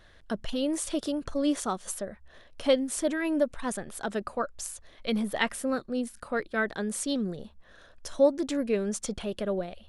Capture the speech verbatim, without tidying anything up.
a painstaking police officer, considering the presence of a corpse in His Excellency's courtyard unseemly, told the dragoons to take it away.